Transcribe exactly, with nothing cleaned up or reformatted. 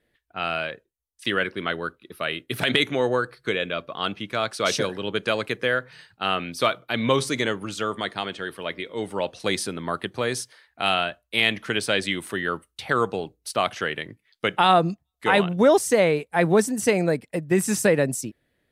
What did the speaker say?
uh, theoretically my work, if I if I make more work, could end up on Peacock. So I sure. feel a little bit delicate there. Um, so I, I'm mostly going to reserve my commentary for like the overall place in the marketplace uh, and criticize you for your terrible stock trading. But um, I on. will say, I wasn't saying like this is sight unseen.